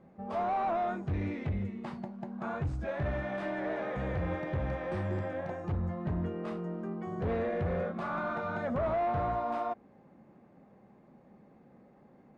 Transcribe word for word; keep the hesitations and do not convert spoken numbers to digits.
On thee I stand. There my hope.